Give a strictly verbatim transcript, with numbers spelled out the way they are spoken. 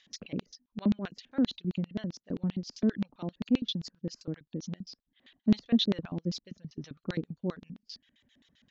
this case, one wants first to be convinced that one has certain qualifications for this sort of business, and especially that all this business is of great importance.